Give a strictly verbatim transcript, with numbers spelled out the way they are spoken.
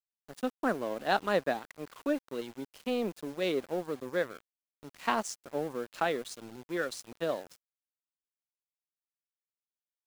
I took my load at my back, and quickly we came to wade over the river, and passed over tiresome and wearisome hills.